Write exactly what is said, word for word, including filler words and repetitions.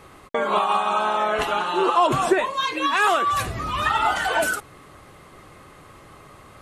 Oh shit! Oh my God. Alex!